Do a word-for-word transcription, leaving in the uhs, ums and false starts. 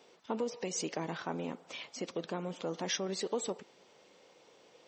ამბობს ბესი კარახამია. სიტყვით გამოსვლელთა შორის იყო სოფლის